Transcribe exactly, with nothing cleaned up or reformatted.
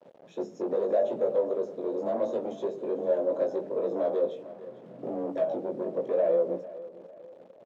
Wszyscy delegaci do kongresu, których znam osobiście, z którymi miałem okazję porozmawiać, taki wybór popierają.